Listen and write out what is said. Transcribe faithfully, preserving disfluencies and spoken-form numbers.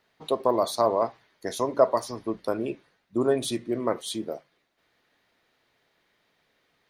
tota la saba que són capaços d'obtenir d'una incipient marcida.